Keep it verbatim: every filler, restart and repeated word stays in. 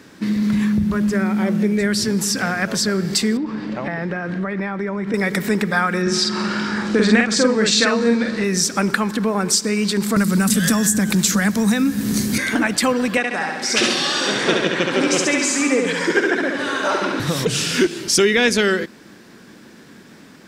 But uh, I've been there since uh, episode two, and uh, right now the only thing I can think about is there's an episode where Sheldon is uncomfortable on stage in front of enough adults that can trample him, and I totally get that, so please stay seated. So you guys are